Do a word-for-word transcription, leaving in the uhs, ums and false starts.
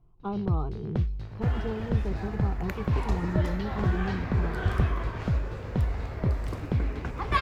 I'm Ronnie. Come join me as I talk about everything on the internet and in the